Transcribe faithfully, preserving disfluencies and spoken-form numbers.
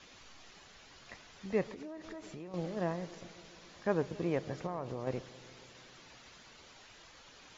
Сбер, ты говоришь красиво, мне нравится. Когда ты приятные слова говоришь.